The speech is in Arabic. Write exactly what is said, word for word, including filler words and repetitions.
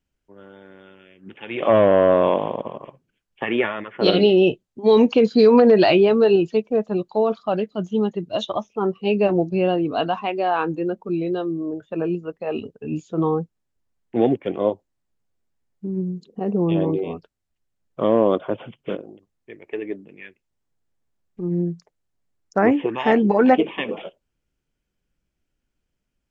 آه، بطريقه سريعه مثلا. يعني ممكن في يوم من الأيام فكرة القوة الخارقة دي ما تبقاش أصلا حاجة مبهرة، يبقى ده حاجة عندنا كلنا من خلال الذكاء الصناعي. ممكن اه. مم، حلو الموضوع يعني ده. اه أنا حاسس إنه يبقى كده جدا يعني. مم. بس طيب بقى حلو، بقول اكيد لك. هيبقى